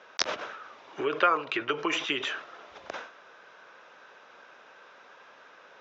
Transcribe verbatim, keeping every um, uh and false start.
Вы танки допустить.